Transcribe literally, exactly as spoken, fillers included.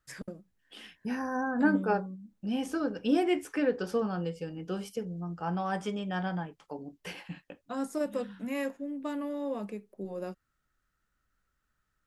そう。いやー、あなんかのね、そう、家で作るとそうなんですよね。どうしてもなんかあの味にならないとか思って。あ、そう、やっぱね、本場のは結構だ